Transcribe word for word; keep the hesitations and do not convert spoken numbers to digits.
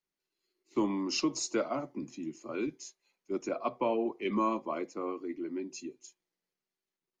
Zum Schutz der Artenvielfalt wird der Abbau immer weiter reglementiert.